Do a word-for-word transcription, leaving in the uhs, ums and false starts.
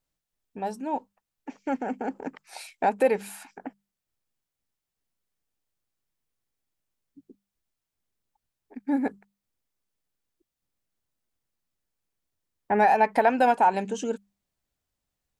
مزنوق. اعترف. انا انا الكلام ده ما اتعلمتوش غير